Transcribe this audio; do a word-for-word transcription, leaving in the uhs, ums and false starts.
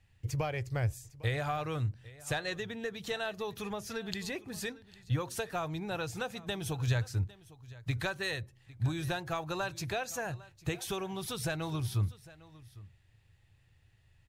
İtibar etmez. Ey Harun, sen edebinle bir kenarda oturmasını bilecek misin? Yoksa kavminin arasına fitne mi sokacaksın? Dikkat et, bu yüzden kavgalar çıkarsa tek sorumlusu sen olursun.